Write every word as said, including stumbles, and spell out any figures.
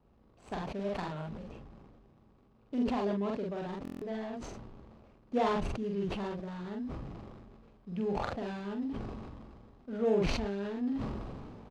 صفحه قرار بدیم. این کلمات عبارت است: دستگیری کردن، دوختن، روشن،